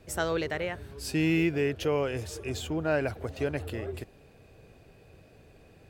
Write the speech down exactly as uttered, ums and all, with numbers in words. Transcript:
esa doble tarea? Sí, de hecho es, es una de las cuestiones que, que